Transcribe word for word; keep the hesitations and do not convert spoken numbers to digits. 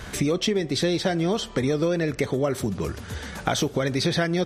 dieciocho y veintiséis años, periodo en el que jugó al fútbol. A sus cuarenta y seis años